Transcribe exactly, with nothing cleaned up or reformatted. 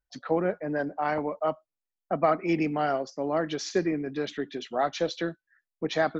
Dakota, and then Iowa up about eighty miles. The largest city in the district is Rochester, which happens